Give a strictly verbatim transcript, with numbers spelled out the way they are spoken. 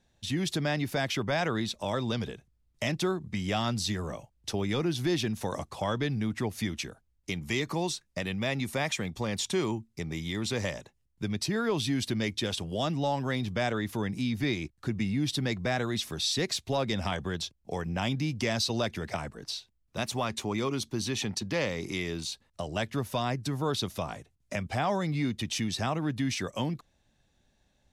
used to manufacture batteries are limited. Enter Beyond Zero, Toyota's vision for a carbon-neutral future. In vehicles and in manufacturing plants, too, in the years ahead. The materials used to make just one long-range battery for an E V could be used to make batteries for six plug-in hybrids or ninety gas-electric hybrids. That's why Toyota's position today is electrified, diversified, empowering you to choose how to reduce your own